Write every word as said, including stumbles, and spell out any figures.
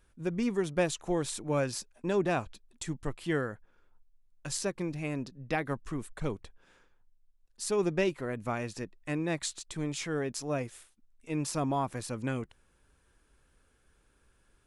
The beaver's best course was, no doubt, to procure a second-hand dagger-proof coat. So the baker advised it, and next to ensure its life in some office of note.